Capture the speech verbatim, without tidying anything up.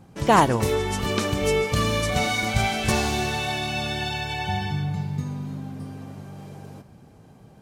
Caro.